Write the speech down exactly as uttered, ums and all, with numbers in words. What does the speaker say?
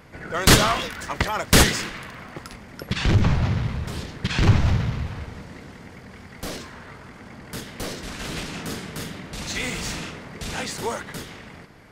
Turns out, I'm kind of crazy. Jeez, nice work.